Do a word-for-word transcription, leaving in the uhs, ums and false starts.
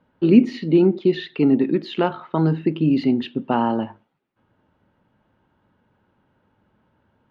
Lytse dinkjes kinne de útslach fan de ferkiezings bepale.